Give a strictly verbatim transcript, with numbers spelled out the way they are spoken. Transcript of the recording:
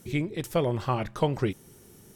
It fell on hard concrete.